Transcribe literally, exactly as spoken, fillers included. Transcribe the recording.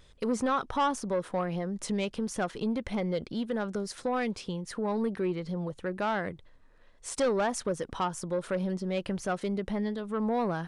It was not possible for him to make himself independent even of those Florentines who only greeted him with regard. Still less was it possible for him to make himself independent of Romola,